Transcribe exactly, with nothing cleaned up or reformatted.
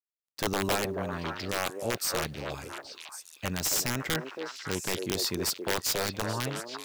to the light when I draw outside the light. And the center will take you, see this outside the line?